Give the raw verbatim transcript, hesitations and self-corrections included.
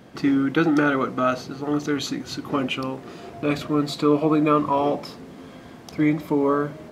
to, doesn't matter what bus, as long as they're sequential. Next one, still holding down Alt, three and four.